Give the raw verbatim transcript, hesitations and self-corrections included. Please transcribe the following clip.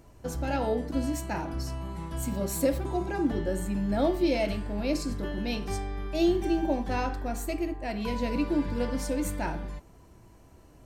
para outros estados. Se você for comprar mudas e não vierem com estes documentos, entre em contato com a Secretaria de Agricultura do seu estado.